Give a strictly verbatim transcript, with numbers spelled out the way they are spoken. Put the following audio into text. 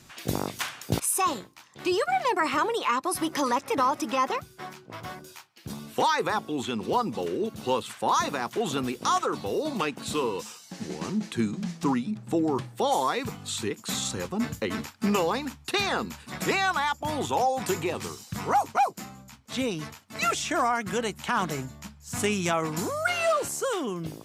Say, do you remember how many apples we collected all together? Five apples in one bowl plus five apples in the other bowl makes, uh, one, two, three, four, five, six, seven, eight, nine, ten. Ten apples all together. Woo, woo. Gee, you sure are good at counting. See ya real soon.